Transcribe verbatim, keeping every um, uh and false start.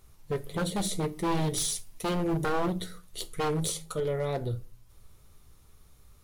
The closest city is Steamboat Springs, Colorado.